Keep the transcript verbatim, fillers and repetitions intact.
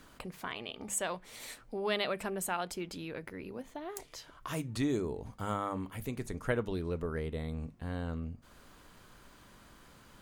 confining. So when it would come to solitude, do you agree with that? I do. Um, I think it's incredibly liberating. Um,